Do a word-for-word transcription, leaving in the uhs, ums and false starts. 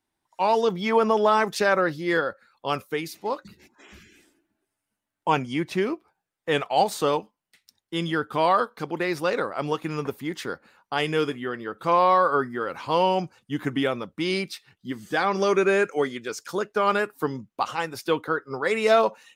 All of you in the live chat are here on Facebook, on YouTube, and also in your car. A couple days later, I'm looking into the future. I know that you're in your car or you're at home. You could be on the beach. You've downloaded it or you just clicked on it from Behind the Steel Curtain Radio.